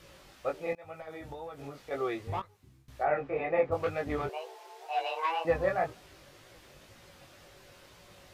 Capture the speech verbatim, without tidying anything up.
પત્નીને મનાવી બહુ જ મુશ્કેલ હોય છે, કારણ કે એને ખબર નથી હોતી જે છે ને